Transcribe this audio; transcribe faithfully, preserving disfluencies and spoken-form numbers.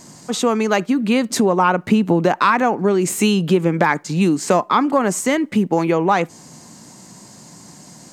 showing me like you give to a lot of people that I don't really see giving back to you. So I'm going to send people in your life